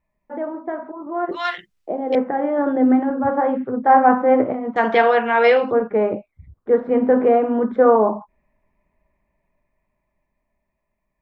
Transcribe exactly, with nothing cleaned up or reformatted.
¿Te gusta el fútbol? En el estadio donde menos vas a disfrutar va a ser en el Santiago Bernabéu porque yo siento que hay mucho